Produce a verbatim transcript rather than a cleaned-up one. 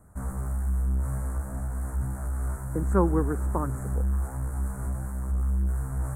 And so we're responsible.